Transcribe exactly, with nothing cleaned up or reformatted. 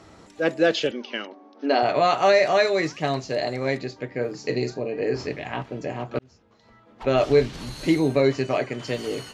That that shouldn't count. No, well, I, I always count it anyway, just because it is what it is. If it happens, it happens. But with people voted that I continue.